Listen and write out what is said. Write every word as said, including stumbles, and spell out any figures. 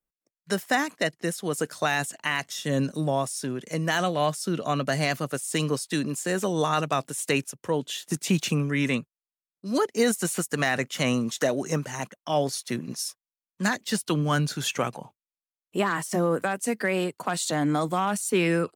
The fact that this was a class action lawsuit and not a lawsuit on the behalf of a single student says a lot about the state's approach to teaching reading. What is the systematic change that will impact all students, not just the ones who struggle? Yeah, so that's a great question. The lawsuit